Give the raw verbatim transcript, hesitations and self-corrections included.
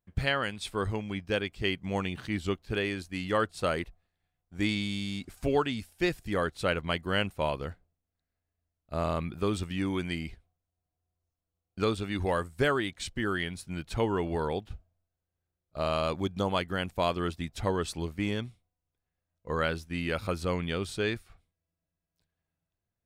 parents for whom we dedicate Morning Chizuk. Today is the yahrzeit, the forty-fifth yahrzeit of my grandfather. Um, those of you in the, those of you who are very experienced in the Torah world uh, would know my grandfather as the Toras Leviim, or as the uh, Chazon Yosef.